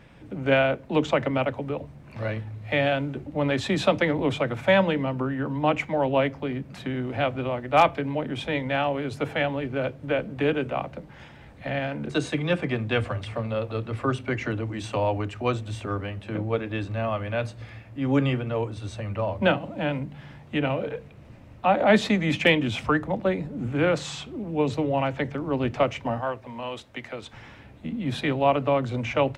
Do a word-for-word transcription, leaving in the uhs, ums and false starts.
that looks like a medical bill. Right. And when they see something that looks like a family member, you're much more likely to have the dog adopted. And what you're seeing now is the family that, that did adopt him. And it's a significant difference from the, the, the first picture that we saw, which was disturbing, to what it is now. I mean, that's, you wouldn't even know it was the same dog. No, and, you know, I, I see these changes frequently. This was the one I think that really touched my heart the most, because you see a lot of dogs in shelter